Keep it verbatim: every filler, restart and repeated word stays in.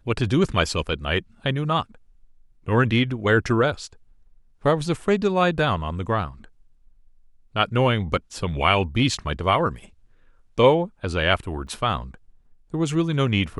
What to do with myself at night I knew not, nor indeed where to rest, for I was afraid to lie down on the ground, not knowing but some wild beast might devour me, though, as I afterwards found, there was really no need for